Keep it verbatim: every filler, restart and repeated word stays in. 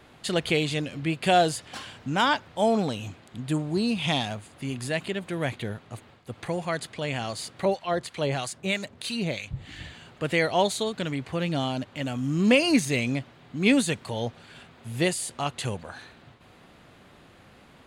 occasion, because not only do we have the executive director of the Pro Arts Playhouse, Pro Arts Playhouse in Kihei, but they are also going to be putting on an amazing musical this October.